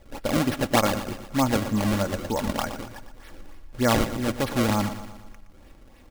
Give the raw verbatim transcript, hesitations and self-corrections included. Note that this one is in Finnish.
että entistä parempi mahdollisimman monelle suomalaiselle. Ja, ja tosiaan